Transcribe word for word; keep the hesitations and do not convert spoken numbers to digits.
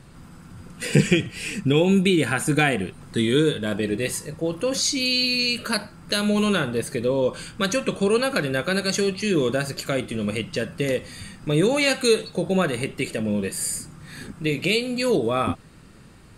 のんびりハスガエルというラベルです。今年買ったものなんですけど、まあ、ちょっとコロナ禍でなかなか焼酎を出す機会っていうのも減っちゃって、まあ、ようやくここまで減ってきたものです。で、原料は